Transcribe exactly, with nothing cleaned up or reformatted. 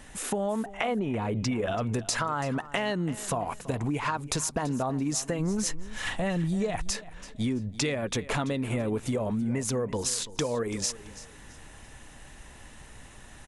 form any idea of the time and thought that we have to spend on these things, and yet you dare to come in here with your miserable stories.